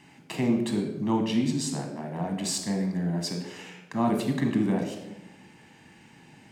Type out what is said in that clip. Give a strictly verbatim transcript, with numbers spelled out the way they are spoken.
came to know Jesus that night. I'm just standing there and I said, God, if you can do that